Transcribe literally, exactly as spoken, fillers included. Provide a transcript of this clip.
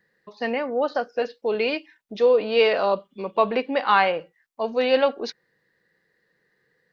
उसने वो सक्सेसफुली जो ये पब्लिक में आए, और वो ये लोग